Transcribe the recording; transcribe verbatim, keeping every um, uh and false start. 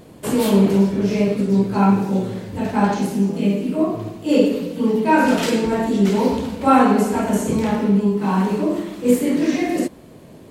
un progetto di un campo da calcio sintetico e in caso affermativo, quando è stato assegnato l'incarico, e se il progetto